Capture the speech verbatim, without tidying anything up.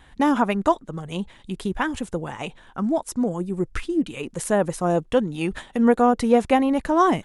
Now, having got the money, you keep out of the way, and what's more, you repudiate the service I have done you in regard to Yevgeny Nikolaevich.